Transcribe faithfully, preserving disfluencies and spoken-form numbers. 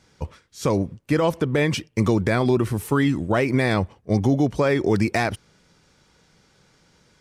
So get off the bench and go download it for free right now on Google Play or the app.